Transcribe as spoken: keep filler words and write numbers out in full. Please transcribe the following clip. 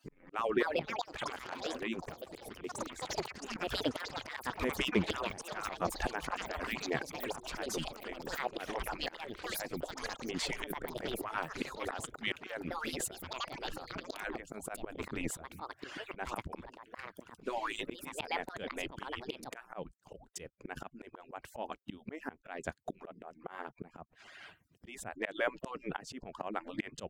เล่าเรื่องได้ยินในปีหนึ่งเก้าครับธนาคารแบริ่งเนี่ยได้รับชายสี่คนมาร่วมทำงานชายหนุ่มคนนี้มีชื่อเป็นว่านิโคลัสวิลเลียมลีสันนะครับเรียกสั้นๆว่านิกลีสันนะครับผมโดยนิกลีสันเนี่ยเกิดในปีหนึ่งเก้าหกเจ็ดนะครับในเมืองวัตฟอร์ดอยู่ไม่ห่างไกลจากกรุงลอนดอนมากนะครับลีสันเนี่ยเริ่มต้นอาชีพของเขาหลังเรียนจบ